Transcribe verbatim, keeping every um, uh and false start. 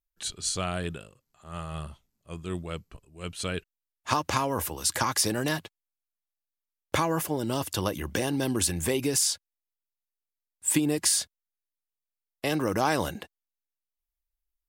side uh, of their web website. How powerful is Cox Internet? Powerful enough to let your band members in Vegas, Phoenix, and Rhode Island